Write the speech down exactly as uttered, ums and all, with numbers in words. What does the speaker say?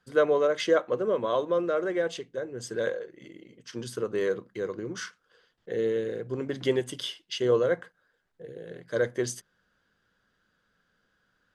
gözlem olarak şey yapmadım ama Almanlar da gerçekten mesela e, üçüncü sırada yer, yer alıyormuş. E, bunun bir genetik şey olarak e, karakteristik